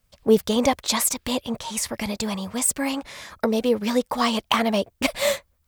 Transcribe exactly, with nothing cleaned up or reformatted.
We've gained up just a bit in case we're gonna do any whispering or maybe really quiet anime